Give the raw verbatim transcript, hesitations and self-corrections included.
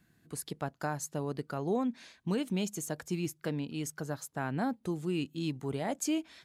В выпуске подкаста «Одеколон» мы вместе с активистками из Казахстана, Тувы и Бурятии